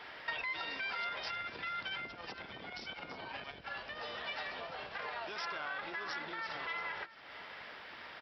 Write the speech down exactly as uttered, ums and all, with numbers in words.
This guy, he lives in Houston.